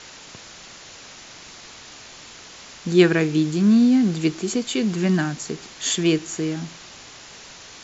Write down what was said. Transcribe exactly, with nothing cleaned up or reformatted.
евровидение две тысячи двенадцать швеция